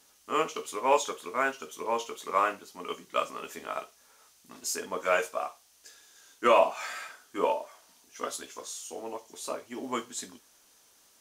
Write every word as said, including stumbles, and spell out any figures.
Ja, Stöpsel raus, Stöpsel rein, Stöpsel raus, Stöpsel rein, bis man irgendwie Blasen an den Finger hat. Dann ist der immer greifbar. Ja, ja, ich weiß nicht, was soll man noch groß sagen. Hier oben ein bisschen gut.